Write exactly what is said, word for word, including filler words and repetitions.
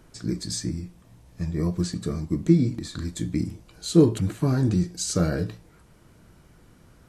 is little c, and the opposite angle B is little b. So to find the side